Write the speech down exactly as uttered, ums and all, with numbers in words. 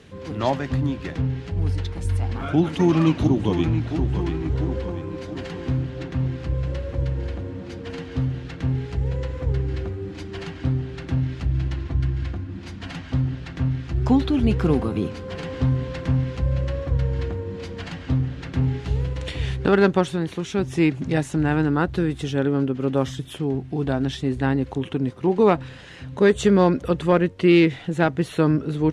Nove knjige. Muzička scena. Kulturni krugovi. Kulturni krugovi. Dobar dan, poštovani slušalci, ja sam Nevena Matović i želim vam dobrodošlicu u današnje izdanje Kulturnih krugova, koje ćemo otvoriti zapisom zvučnika